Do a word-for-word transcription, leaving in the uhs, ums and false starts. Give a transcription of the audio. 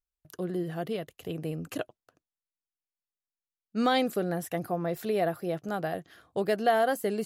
och lyhördhet kring din kropp. Mindfulness kan komma i flera skepnader och att lära sig